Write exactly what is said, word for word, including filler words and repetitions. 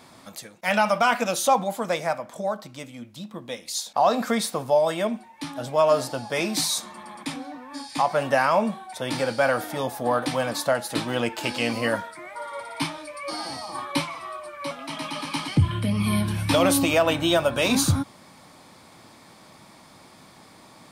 to. And on the back of the subwoofer, they have a port to give you deeper bass. I'll increase the volume as well as the bass up and down so you can get a better feel for it when it starts to really kick in here. Notice the L E D on the bass?